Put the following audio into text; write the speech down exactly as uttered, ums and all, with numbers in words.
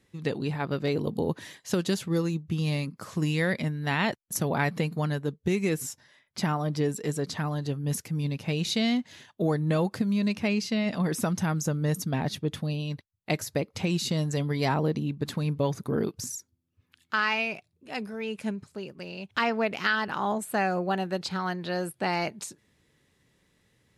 that we have available. So just really being clear in that. So I think one of the biggest challenges is a challenge of miscommunication or no communication, or sometimes a mismatch between expectations and reality between both groups. I agree completely. I would add also one of the challenges that